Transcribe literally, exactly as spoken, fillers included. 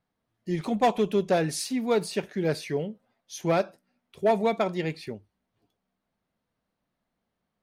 Il comporte au total six voies de circulation, soit trois voies par direction.